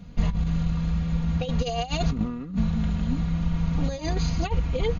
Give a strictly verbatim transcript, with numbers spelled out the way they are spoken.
They did? Mm-hmm. Loose? What is